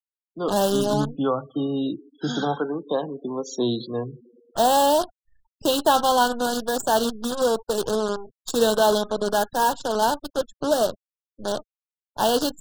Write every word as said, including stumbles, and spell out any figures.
Não, aí ela... o pior que isso é uma coisa interna entre vocês, né? É, quem tava lá no meu aniversário e viu eu, eu tirando a lâmpada da caixa lá, ficou tipo, é, né? Aí a gente